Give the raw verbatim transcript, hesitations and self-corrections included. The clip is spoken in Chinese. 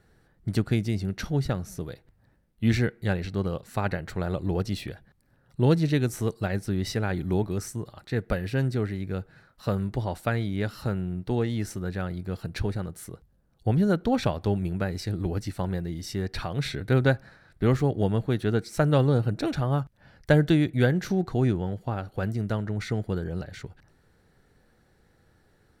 你就可以进行抽象思维。于是亚里士多德发展出来了逻辑学。逻辑这个词来自于希腊语罗格斯啊，这本身就是一个很不好翻译也很多意思的这样一个很抽象的词。我们现在多少都明白一些逻辑方面的一些常识，对不对？比如说我们会觉得三段论很正常啊，但是对于原初口语文化环境当中生活的人来说，